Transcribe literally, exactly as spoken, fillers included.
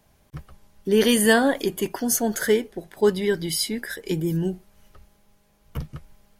Les raisins étaient concentrés pour produire du sucre et des moûts.